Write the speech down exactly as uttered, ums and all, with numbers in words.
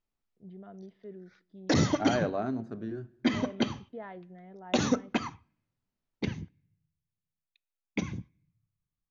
de mamíferos que... Ah, é lá? Não sabia. É, marsupiais, né? Lá é mais